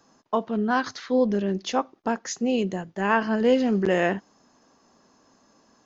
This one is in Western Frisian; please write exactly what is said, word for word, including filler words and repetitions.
Op 'e nacht foel der in tjok pak snie dat dagen lizzen bleau.